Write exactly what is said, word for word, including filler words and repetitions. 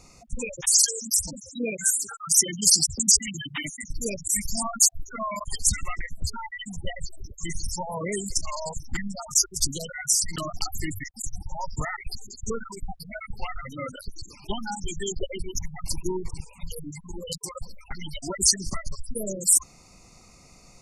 Yes, yes, so this is considered. Yes, it was called the time that before it all brings us together as you know, activity, all bright, so that we can help one another. One of the days that we have to go to the I mean, the western part of yes.